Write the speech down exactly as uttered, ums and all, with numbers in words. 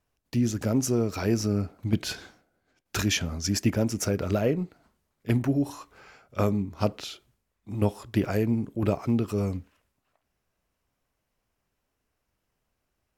diese ganze Reise mit Trisha. Sie ist die ganze Zeit allein im Buch, ähm, hat noch die ein oder andere